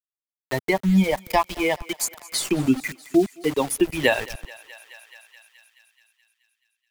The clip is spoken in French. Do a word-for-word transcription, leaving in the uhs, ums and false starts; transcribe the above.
La dernière carrière d'extraction de tuffeau est dans ce village.